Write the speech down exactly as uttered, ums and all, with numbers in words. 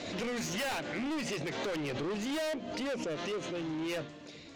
Друзья, ну естественно, кто не друзья, те, соответственно, не